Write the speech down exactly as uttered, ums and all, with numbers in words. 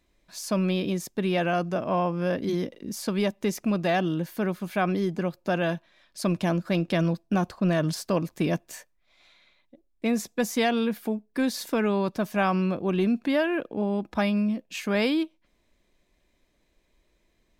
som är inspirerad av i sovjetisk modell för att få fram idrottare som kan skänka nationell stolthet. Det är en speciell fokus för att ta fram olympier och Peng Shuai